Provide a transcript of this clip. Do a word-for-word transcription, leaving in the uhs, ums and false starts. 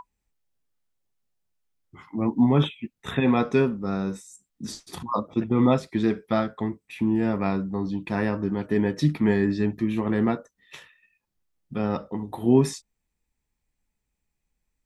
Moi, moi, je suis très matheux. Bah, c- je trouve un peu dommage que j'ai pas continué bah, dans une carrière de mathématiques, mais j'aime toujours les maths. Bah, en gros, si-